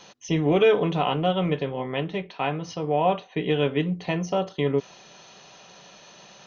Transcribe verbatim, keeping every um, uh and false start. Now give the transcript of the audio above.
Sie wurde unter anderem mit dem Romantic Times Award für ihre Vincenza-Trilogie